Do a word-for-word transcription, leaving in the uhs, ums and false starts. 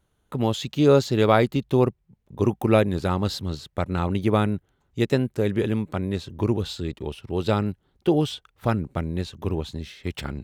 موسیقی ٲس رٮ۪وٲیتی طور گروکُلا نظامس منٛز پرناونہٕ یِوان، یتٮ۪ن طٲلبہِ علم پننِس گروَس سۭتۍ اوس روزان تہٕ اوس فن پننِس گروَس نِش ہیٚچھان۔